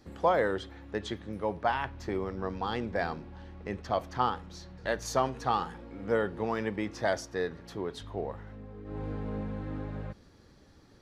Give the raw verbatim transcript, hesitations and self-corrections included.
players that you can go back to and remind them in tough times. At some time, they're going to be tested to its core.